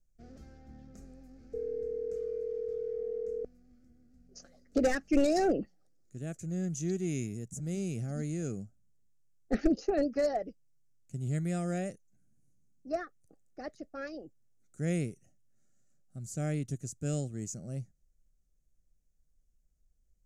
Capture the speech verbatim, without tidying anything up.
Good afternoon. Good afternoon, Judy. It's me. How are you? I'm doing good. Can you hear me all right? Yeah, got you fine. Great. I'm sorry you took a spill recently.